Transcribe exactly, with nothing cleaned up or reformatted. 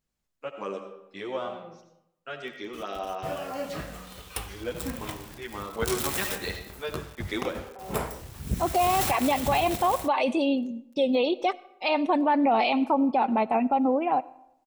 rất là lực, kiểu um, nó như kiểu là lính khi mà quê hương thống nhất là vậy, nó kiểu kiểu vậy. Ok, cảm nhận của em tốt vậy thì chị nghĩ chắc em phân vân rồi, em không chọn bài toán có núi rồi.